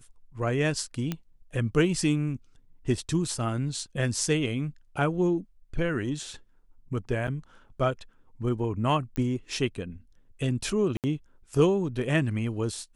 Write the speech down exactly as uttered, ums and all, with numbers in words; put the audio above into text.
Raevsky, embracing his two sons and saying, "I will perish with them, but we will not be shaken." And truly, though the enemy was